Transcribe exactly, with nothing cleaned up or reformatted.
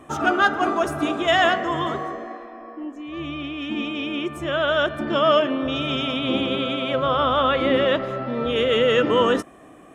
На двор гости едут, дитятко милое, небось.